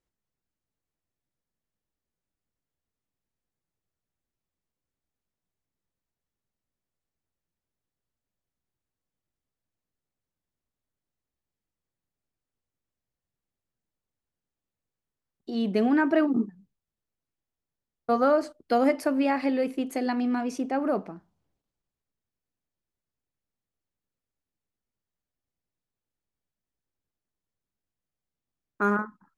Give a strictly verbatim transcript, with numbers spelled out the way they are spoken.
Y tengo una pregunta. ¿Todos, todos estos viajes lo hiciste en la misma visita a Europa? Ah.